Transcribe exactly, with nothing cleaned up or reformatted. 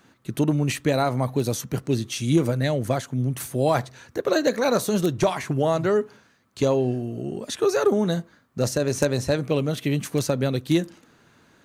que todo mundo esperava uma coisa super positiva, né? Um Vasco muito forte. Até pelas declarações do Josh Wonder, que é o... acho que é o zero um, né? Da sete sete sete, pelo menos que a gente ficou sabendo aqui.